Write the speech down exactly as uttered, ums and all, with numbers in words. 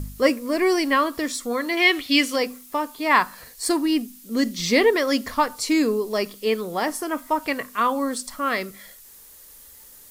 Like, literally, now that they're sworn to him, he's like, fuck yeah. So we legitimately cut to, like, in less than a fucking hour's time,